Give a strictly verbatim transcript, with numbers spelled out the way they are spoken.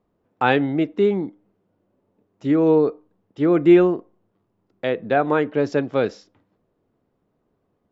I'm meeting Theo Theophile at Damai Crescent first.